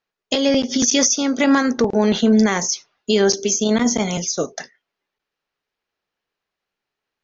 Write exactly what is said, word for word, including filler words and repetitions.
El edificio siempre mantuvo un gimnasio y dos piscinas en el sótano.